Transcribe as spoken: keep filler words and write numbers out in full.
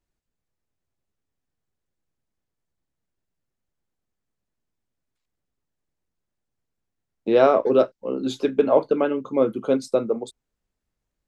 Ja, oder und ich bin auch der Meinung, guck mal, du könntest dann, da musst